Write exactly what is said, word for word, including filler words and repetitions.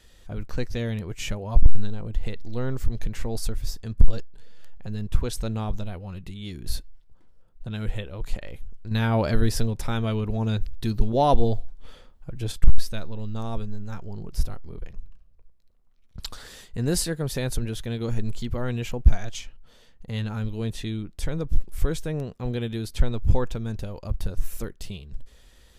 I would click there and it would show up, and then I would hit learn from control surface input and then twist the knob that I wanted to use. Then I would hit OK. Now every single time I would want to do the wobble, I would just twist that little knob and then that one would start moving. In this circumstance, I'm just going to go ahead and keep our initial patch, and I'm going to turn the first thing I'm going to do is turn the portamento up to thirteen.